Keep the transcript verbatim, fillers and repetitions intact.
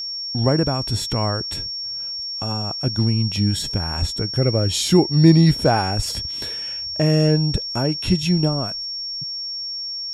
right about to start uh, a green juice fast, a kind of a short mini fast. And I kid you not,